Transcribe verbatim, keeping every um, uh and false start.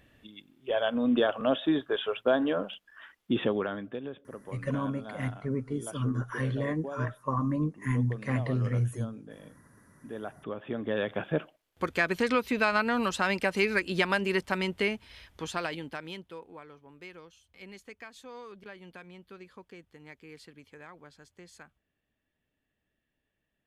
y, y harán un diagnóstico de esos daños y seguramente les propondrán economic la, activities la on the island are farming and cattle raising. De, de la actuación que haya que hacer. Porque a veces los ciudadanos no saben qué hacer y llaman directamente pues al ayuntamiento o a los bomberos. En este caso, el ayuntamiento dijo que tenía que ir el servicio de aguas a Estesa.